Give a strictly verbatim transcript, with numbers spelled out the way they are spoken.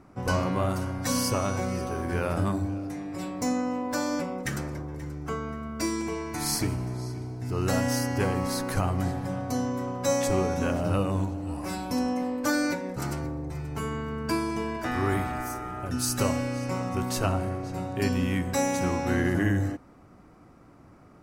by my side again. See the last days coming to an end. Breathe and stop the time in you to be.